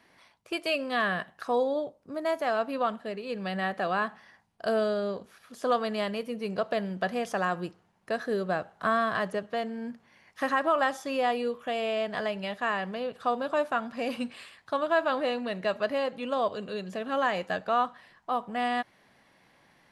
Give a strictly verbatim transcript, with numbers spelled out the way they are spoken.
ที่จริงอ่ะเขาไม่แน่ใจว่าพี่บอลเคยได้ยินไหมนะแต่ว่าเออสโลเวเนียนี่จริงๆก็เป็นประเทศสลาวิกก็คือแบบอ่าอาจจะเป็นคล้ายๆพวกรัสเซียยูเครนอะไรเงี้ยค่ะไม่เขาไม่ค่อยฟังเพลงเขาไม่ค่อยฟังเพลงเหมือนกับประเทศยุโรปอื่นๆสักเท่าไหร่แต่ก็ออกแนว